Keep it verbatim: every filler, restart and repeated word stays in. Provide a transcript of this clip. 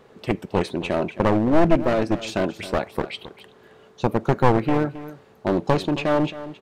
take the placement challenge. But I would advise that you sign up for Slack first. So if I click over here on the placement challenge,